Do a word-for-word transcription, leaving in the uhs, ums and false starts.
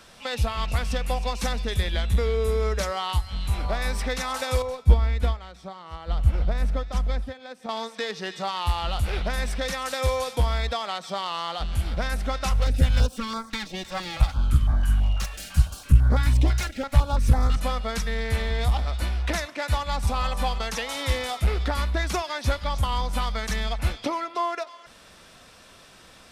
Mais sans principe, mon conscience, il est le murderer. Est-ce qu'il y a des hauts points dans la salle? Est-ce que t'apprécies le son digital? Est-ce qu'il y a des hauts points dans la salle? Est-ce que t'apprécies le son digital? Est-ce que quelqu'un dans la salle peut venir? Quelqu'un dans la salle peut me dire quand tes oranges commencent à venir, tout le monde